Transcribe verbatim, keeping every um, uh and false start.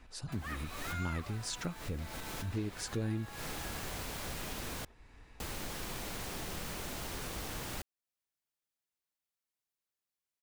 Suddenly, an idea struck him, and he exclaimed,